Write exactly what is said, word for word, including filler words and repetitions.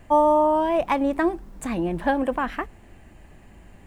โอ๊ยอันนี้ต้องจ่ายเงินเพิ่มหรือเปล่าคะ